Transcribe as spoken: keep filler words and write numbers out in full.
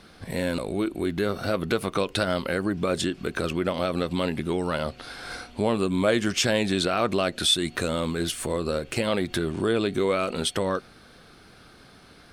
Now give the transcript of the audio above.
And we, we have a difficult time every budget because we don't have enough money to go around. One of the major changes I would like to see come is for the county to really go out and start